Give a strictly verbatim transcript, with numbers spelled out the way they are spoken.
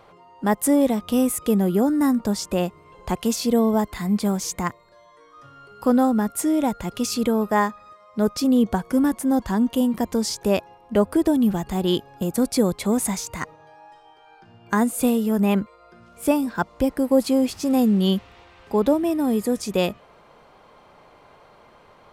松浦圭介の四男として武四郎は誕生した。この松浦武四郎が後に幕末の探検家として六度にわたり蝦夷地を調査した。安政よねん、せんはっぴゃくごじゅうななねんにごどめの蝦夷地で